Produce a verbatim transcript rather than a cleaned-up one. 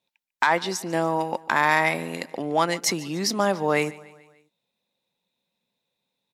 I just know I wanted to use my voice